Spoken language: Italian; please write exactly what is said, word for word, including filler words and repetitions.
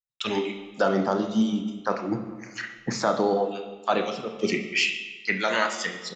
da vent'anni di dittatura è stato fare cose troppo semplici, che là non ha senso.